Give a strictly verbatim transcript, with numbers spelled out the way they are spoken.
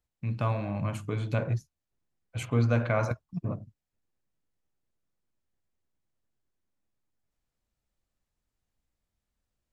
Então, as coisas da, as coisas da casa.